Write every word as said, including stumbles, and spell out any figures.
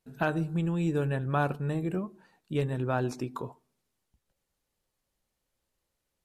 Ha disminuido en el Mar Negro y en el Báltico.